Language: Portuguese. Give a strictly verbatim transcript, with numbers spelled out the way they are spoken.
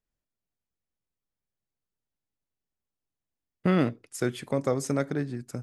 Hum, se eu te contar, você não acredita.